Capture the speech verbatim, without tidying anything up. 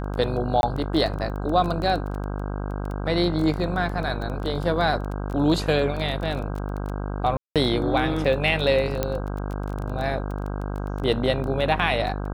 เป็นมุมมองที่เปลี่ยนแต่กูว่ามันก็ไม่ได้ดีขึ้นมากขนาดนั้นเพียงแค่ว่ากูรู้เชิงแล้วไงเพื่อนตอนสี่กูวางเชิงแน่นเลยคือมาเบียดเบียนกูไม่ได้อ่ะ